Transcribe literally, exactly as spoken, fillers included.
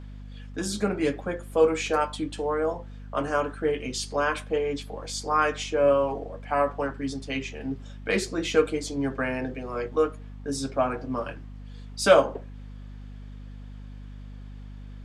This is going to be a quick Photoshop tutorial on how to create a splash page for a slideshow or PowerPoint presentation, basically showcasing your brand and being like, look, this is a product of mine. So